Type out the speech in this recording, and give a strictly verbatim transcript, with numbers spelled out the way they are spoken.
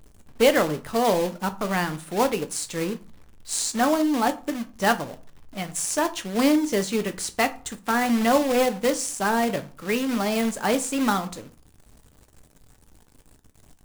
bitterly cold up around fortieth street, snowing like the devil, and such winds as you'd expect to find nowhere this side of Greenland's icy mountain.